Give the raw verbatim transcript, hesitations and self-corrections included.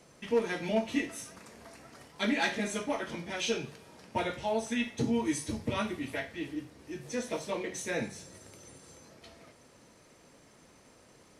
People have more kids. I mean, I can support the compassion, but the policy tool is too blunt to be effective. It, it just does not make sense.